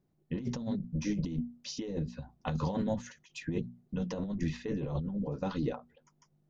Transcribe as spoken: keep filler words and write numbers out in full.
L'étendue des pièves a grandement fluctué, notamment du fait de leur nombre variable.